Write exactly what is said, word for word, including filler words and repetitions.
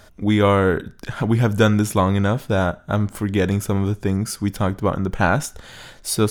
we are we have done this long enough that I'm forgetting some of the things we talked about in the past. So